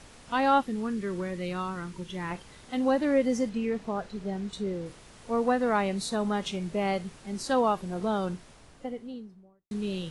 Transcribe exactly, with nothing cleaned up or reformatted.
I often wonder where they are, Uncle Jack, and whether it is a dear thought to them, too, or whether I am so much in bed and so often alone that it means more to me